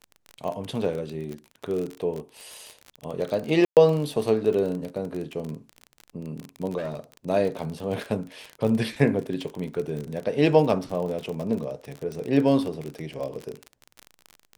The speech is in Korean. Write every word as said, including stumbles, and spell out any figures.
아, 엄청 잘 가지. 그 또 어, 약간 일본 소설들은 약간 그 좀 음, 뭔가 나의 감성을 건, 건드리는 것들이 조금 있거든. 약간 일본 감성하고 내가 좀 맞는 것 같아. 그래서 일본 소설을 되게 좋아하거든.